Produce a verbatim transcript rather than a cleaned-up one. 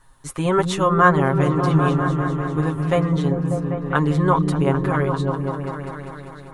is the immature manner of Endymion with a vengeance, and is not to be encouraged.